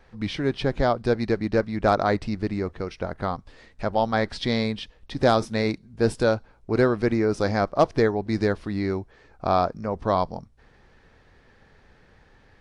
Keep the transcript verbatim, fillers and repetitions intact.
Be sure to check out w w w dot i t video coach dot com. Have all my Exchange, two thousand eight, Vista, whatever videos I have up there will be there for you, uh, no problem.